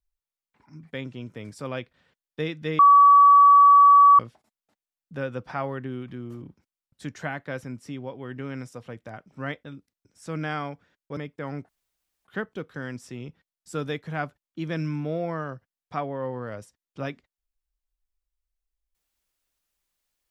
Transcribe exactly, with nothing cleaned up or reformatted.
banking thing. So like they they have the the power to to to track us and see what we're doing and stuff like that, right? And so now we'll make their own cryptocurrency so they could have even more power over us. Like